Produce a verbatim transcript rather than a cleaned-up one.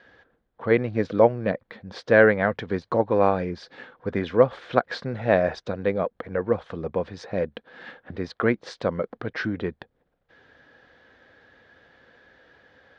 craning his long neck and staring out of his goggle eyes, with his rough flaxen hair standing up in a ruffle above his head, and his great stomach protruded.